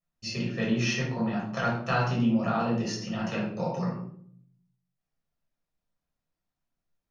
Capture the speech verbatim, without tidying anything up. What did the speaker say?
Si riferisce come a trattati di morale destinati al popolo.